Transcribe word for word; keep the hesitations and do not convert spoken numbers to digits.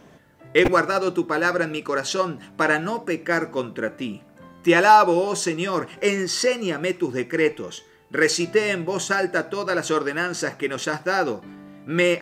He guardado tu palabra en mi corazón para no pecar contra ti. Te alabo, oh Señor, enséñame tus decretos. Recité en voz alta todas las ordenanzas que nos has dado. Me